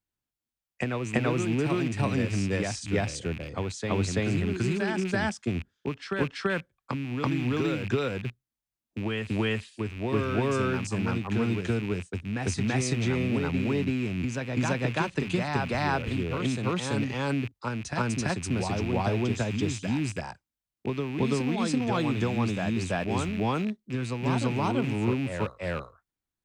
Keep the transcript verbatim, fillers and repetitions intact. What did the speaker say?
And I was and I was literally telling him this yesterday. yesterday. I was saying I was saying him because he, he, he was asking, "Well, Trip, well, Trip, I'm really, I'm really good, good with with with words, with words and, I'm, and I'm, really, I'm really good with, with messaging, with messaging and, I'm and I'm witty." And he's like, "I got, like, the, I got the gift of gab here in person, in person and, and on text, on text message. Why, why wouldn't I just use that?" Well, the reason, well, the reason why you don't want to use that is one, there's a lot, there's a lot of room for error.